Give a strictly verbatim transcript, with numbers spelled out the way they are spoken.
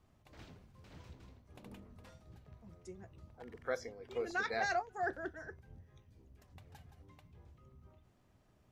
Oh, damn it. I'm depressingly close to death. Knock that over!